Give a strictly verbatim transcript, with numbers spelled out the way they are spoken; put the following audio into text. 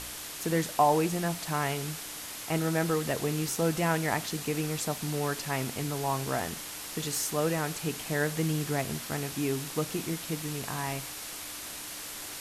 So there's always enough time. And remember that when you slow down, you're actually giving yourself more time in the long run. So just slow down, take care of the need right in front of you, look at your kids in the eye,